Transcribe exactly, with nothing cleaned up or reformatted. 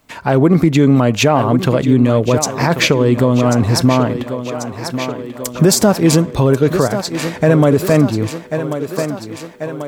I wouldn't be doing my job to let you know what's actually going on in his mind. This stuff isn't politically correct, and it might offend you.